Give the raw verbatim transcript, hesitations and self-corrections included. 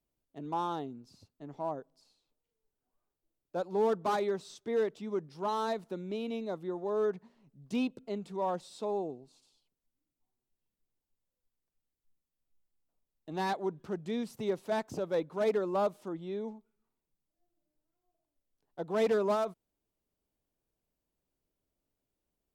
and minds and hearts. That, Lord, by your Spirit, you would drive the meaning of your word deep into our souls. And that would produce the effects of a greater love for you, a greater love